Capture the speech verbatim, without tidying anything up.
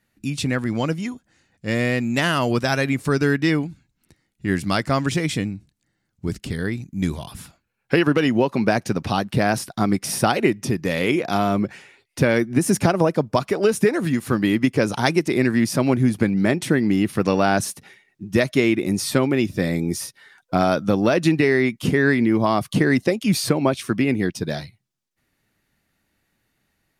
each and every one of you. And now, without any further ado, here's my conversation with Carey Nieuwhof. Hey, everybody. Welcome back to the podcast. I'm excited today. Um, to this is kind of like a bucket list interview for me because I get to interview someone who's been mentoring me for the last decade in so many things. Uh, the legendary Carey Nieuwhof. Carey, thank you so much for being here today.